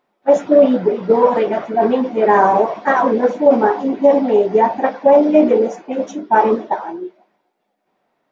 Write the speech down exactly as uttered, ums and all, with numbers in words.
Questo ibrido, relativamente raro, ha una forma intermedia tra quelle delle specie parentali.